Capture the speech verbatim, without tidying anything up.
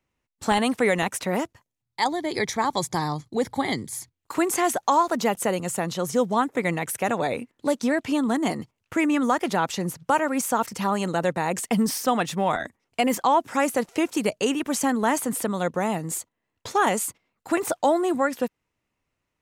Planning for your next trip? Elevate your travel style with Quince. Quince has all the jet-setting essentials you'll want for your next getaway, like European linen, premium luggage options, buttery soft Italian leather bags, and so much more. And is all priced at fifty to eighty percent less than similar brands. Plus, Quince only works with